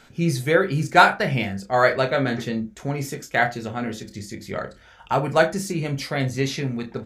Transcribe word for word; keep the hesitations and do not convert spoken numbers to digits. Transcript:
He's very, he's got the hands. All right, like I mentioned, twenty-six catches, one hundred sixty-six yards. I would like to see him transition with the